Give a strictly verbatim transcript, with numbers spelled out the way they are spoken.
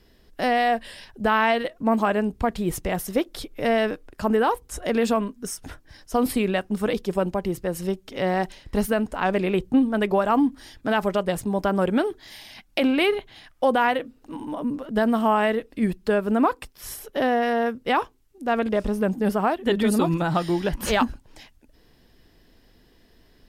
eh, der man har en partispesifikk eh, kandidat, eller sånn, sannsynligheten for å ikke få en partispesifikk eh, president er jo veldig liten, men det går an, men det er fortsatt det som måtte er normen. Eller, og der den har utøvende makt, eh, ja, det er vel det presidenten i U S A har. Det er du som makt. Har googlet. Ja.